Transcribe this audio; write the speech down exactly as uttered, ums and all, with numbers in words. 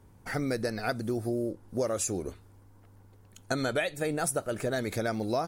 محمدا عبده ورسوله. أما بعد، فإن أصدق الكلام كلام الله،